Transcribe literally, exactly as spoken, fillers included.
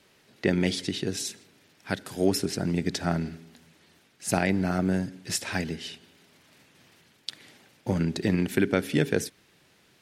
der mächtig ist, hat Großes an mir getan. Sein Name ist heilig. Und in Philipper vier, Vers